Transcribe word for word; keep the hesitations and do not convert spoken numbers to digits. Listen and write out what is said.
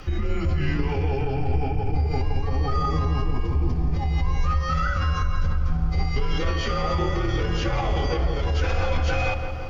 Bella ciao, bella ciao, bella ciao, ciao.